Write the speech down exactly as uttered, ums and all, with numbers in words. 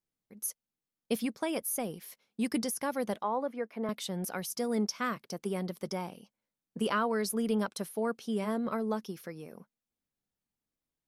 If you play it safe, you could discover that all of your connections are still intact at the end of the day. The hours leading up to four p m are lucky for you.